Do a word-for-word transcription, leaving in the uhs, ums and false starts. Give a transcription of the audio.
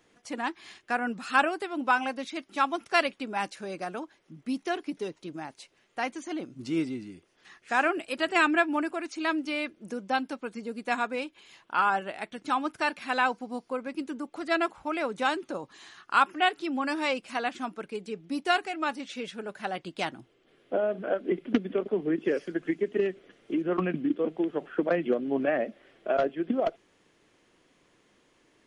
না, কারণ ভারত এবং বাংলাদেশের চমৎকার একটি ম্যাচ হয়ে গেল, বিতর্কিত একটি ম্যাচ, তাই তো সেলিম? জি জি জি কারণ এটাতে আমরা মনে করেছিলাম যে দুর্দান্ত প্রতিযোগিতা হবে আর একটা চমৎকার খেলা উপভোগ করবে, কিন্তু দুঃখজনক হলেও জয়ন্ত, আপনার কি মনে হয় এই খেলা সম্পর্কে যে বিতর্কের মাঝে শেষ হলো খেলাটি কেন? একটু তো বিতর্ক হয়েছে, আসলে ক্রিকেটে এই ধরনের বিতর্ক সবসময় জন্ম নেয়, যদিও